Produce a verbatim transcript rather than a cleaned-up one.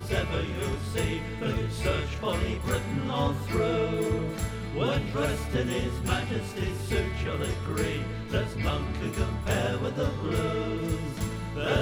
Whatever you see, please search Bonnie Britain all through. When dressed in His Majesty's suit, you'll agree there's none to compare with the blues.